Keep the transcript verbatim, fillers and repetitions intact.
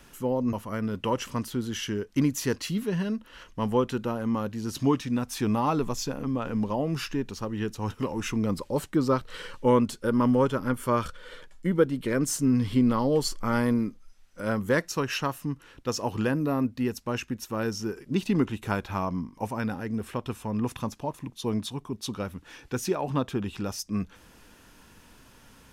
worden auf eine deutsch-französische Initiative hin. Man wollte da immer dieses Multinationale, was ja immer im Raum steht, das habe ich jetzt heute, glaube ich, schon ganz oft gesagt, und äh, man wollte einfach über die Grenzen hinaus ein äh, Werkzeug schaffen, das auch Ländern, die jetzt beispielsweise nicht die Möglichkeit haben, auf eine eigene Flotte von Lufttransportflugzeugen zurückzugreifen, dass sie auch natürlich Lasten